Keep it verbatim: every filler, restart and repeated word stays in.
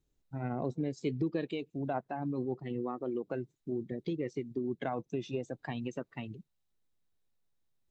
हाँ, उसमें सिद्धू करके एक फूड आता है, हम लोग वो खाएंगे, वहाँ का लोकल फूड है, ठीक है, सिद्धू ट्राउट फिश ये सब खाएंगे, सब खाएंगे।